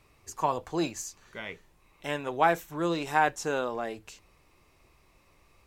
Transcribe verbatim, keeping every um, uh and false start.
call the police. Right. And the wife really had to, like,